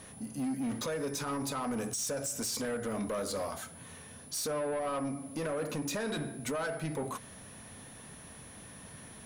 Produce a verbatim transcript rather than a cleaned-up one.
you, you play the tom-tom and it sets the snare drum buzz off. So, um, you know, it can tend to drive people crazy.